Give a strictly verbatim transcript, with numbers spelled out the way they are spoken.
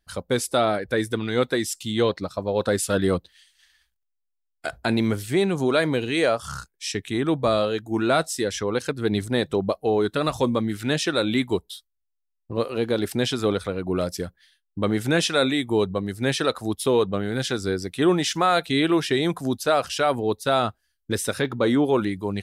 מחפש את ההזדמנויות העסקיות לחברות הישראליות. אני מבין ואולי מריח שכאילו ברגולציה שהולכת ונבנית, או, או יותר נכון במבנה של הליגות, רגע לפני שזה הולך לרגולציה, במבנה של הליגות, במבנה של הקבוצות, במבנה של זה, זה כאילו נשמע כאילו שאם קבוצה עכשיו רוצה לשחק ביורוליג, או